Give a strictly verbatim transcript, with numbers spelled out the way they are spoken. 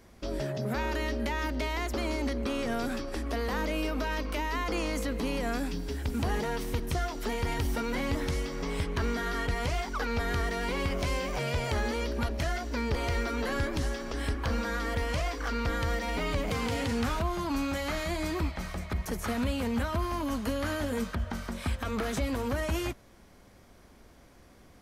Ride or die, that's been the deal. The light of your rock, I disappear. But if you don't play that for me, I'm out of it, I'm out of it, eh, eh. I lick my gun and then I'm done. I'm out of it, I'm out of it, eh. I need no man to tell me you're no good. I'm brushing away